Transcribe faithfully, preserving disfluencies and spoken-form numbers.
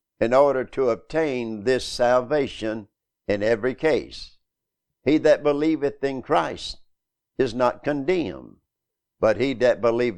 in order to obtain this salvation in every case. He that believeth in Christ is not condemned, but he that believeth